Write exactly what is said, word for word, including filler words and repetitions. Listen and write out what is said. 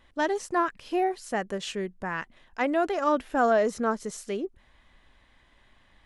"Let us knock here," said the shrewd Bat. "I know the old fellow is not asleep."